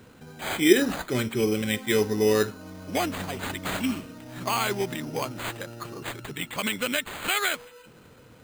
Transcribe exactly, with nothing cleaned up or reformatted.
He is going to eliminate the Overlord. Once I succeed, I will be one step closer to becoming the next Seraph!